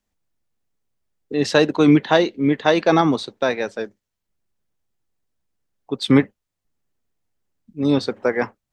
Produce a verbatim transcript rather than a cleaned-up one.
ये शायद कोई मिठाई मिठाई का नाम हो सकता है क्या शायद? कुछ मिठ नहीं हो सकता क्या?